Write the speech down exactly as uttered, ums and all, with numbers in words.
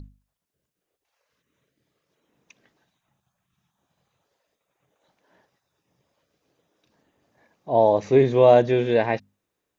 哦，所以说就是还